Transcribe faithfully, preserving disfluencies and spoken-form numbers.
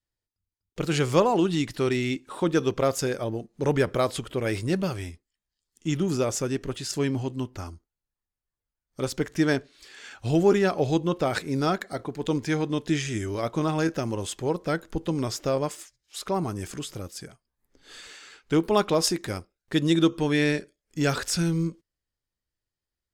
Pretože veľa ľudí, ktorí chodia do práce alebo robia prácu, ktorá ich nebaví, idú v zásade proti svojim hodnotám. Respektíve hovoria o hodnotách inak, ako potom tie hodnoty žijú. Ako náhle je tam rozpor, tak potom nastáva sklamanie, frustrácia. To je úplná klasika. Keď niekto povie, ja chcem